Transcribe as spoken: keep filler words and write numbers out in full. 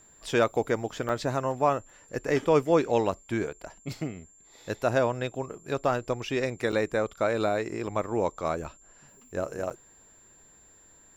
kokemuksena, niin sehän on vaan, että ei toi voi olla työtä. Että he on niin kuin jotain tämmöisiä enkeleitä, jotka elää ilman ruokaa ja, ja, ja